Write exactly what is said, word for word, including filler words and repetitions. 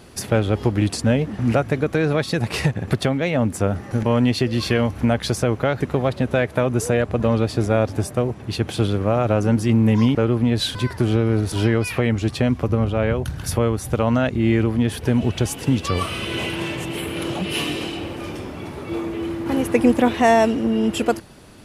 w sferze publicznej. Dlatego to jest właśnie takie pociągające, bo nie siedzi się na krzesełkach, tylko właśnie tak jak ta Odyseja podąża się za artystą i się przeżywa razem z innymi. To również ci, którzy żyją swoim życiem, podążają w swoją stronę i również w tym uczestniczą. Pan jest takim trochę mm, przypadkowym